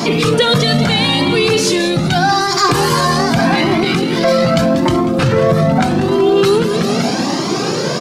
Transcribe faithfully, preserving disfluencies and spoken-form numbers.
Don't you think we should cry?